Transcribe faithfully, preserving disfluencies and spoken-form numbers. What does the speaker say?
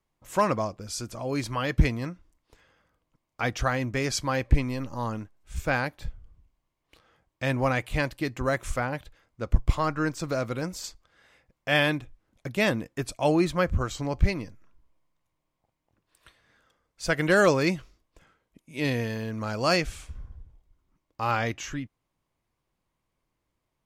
upfront about this. It's always my opinion. I try and base my opinion on fact. And when I can't get direct fact, the preponderance of evidence. And again, it's always my personal opinion. Secondarily, in my life, I treat